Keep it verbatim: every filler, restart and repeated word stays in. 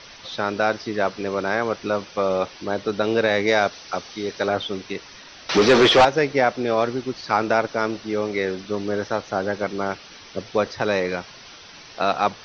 शानदार चीज आपने बनाया, मतलब अ, मैं तो दंग रह गया आप, आपकी ये कला सुन के। मुझे विश्वास है कि आपने और भी कुछ शानदार काम किए होंगे जो मेरे साथ साझा करना आपको अच्छा लगेगा। अ, आप